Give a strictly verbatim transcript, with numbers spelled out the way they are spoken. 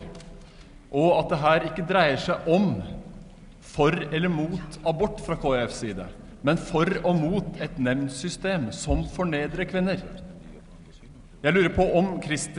og at det her ikke dreier seg om for eller mot abort fra K F side, men for og mot et nemndsystem som fornedrer kvinner. Jeg lurer på om Kristi